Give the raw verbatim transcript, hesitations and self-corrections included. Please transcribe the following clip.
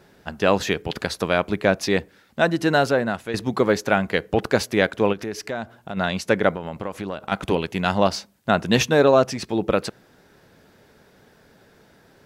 a ďalšie podcastové aplikácie. Nájdete nás aj na facebookovej stránke Podcasty Aktuality bodka es ká a na instagramovom profile Aktuality na hlas. Na dnešnej relácii spolupracovali